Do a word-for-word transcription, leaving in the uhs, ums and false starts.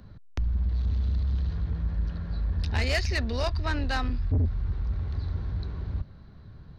А если блок Ван Дам?